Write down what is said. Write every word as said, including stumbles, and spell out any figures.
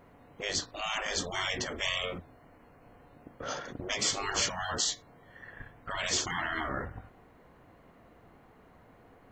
is on his way to being mixed martial arts greatest fighter ever.